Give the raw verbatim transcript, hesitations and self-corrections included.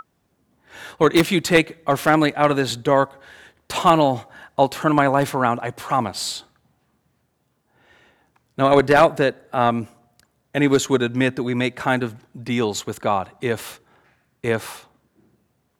Lord, if you take our family out of this dark tunnel, I'll turn my life around, I promise. Now, I would doubt that um, any of us would admit that we make kind of deals with God. If, if,